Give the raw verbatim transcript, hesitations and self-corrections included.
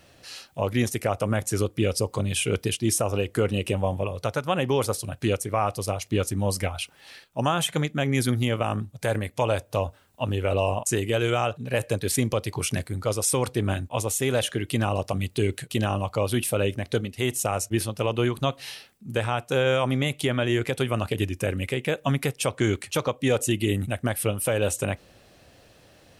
a Greenstick által megcélzott piacokon is öt és tíz százalék környékén van valahol. Tehát van egy borzasztó nagy piaci változás, piaci mozgás. A másik, amit megnézünk, nyilván a termékpaletta, amivel a cég előáll, rettentő szimpatikus nekünk az a szortiment, az a széleskörű kínálat, amit ők kínálnak az ügyfeleiknek, több mint hétszáz viszonteladójuknak, de hát ami még kiemeli őket, hogy vannak egyedi termékeik, amiket csak ők, csak a piaci igénynek megfelelően fejlesztenek.